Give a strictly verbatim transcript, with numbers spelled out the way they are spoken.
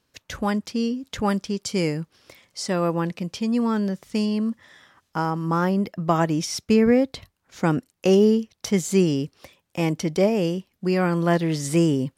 twenty twenty-two. So I want to continue on the theme, uh, mind, body, spirit, from A to Z. And today we are on letter Z.